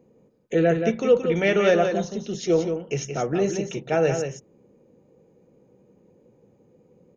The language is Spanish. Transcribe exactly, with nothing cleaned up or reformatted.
El artículo primero de la Constitución establece que cada Estado